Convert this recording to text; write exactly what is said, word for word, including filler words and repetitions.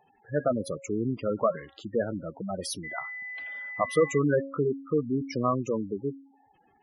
회담에서 좋은 결과를 기대한다고 말했습니다. 앞서 존 래클리프 미 중앙정보국